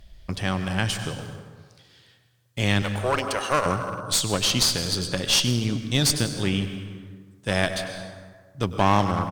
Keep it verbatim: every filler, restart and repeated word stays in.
downtown Nashville. And according to her, this is what she says, is that she knew instantly that the bomber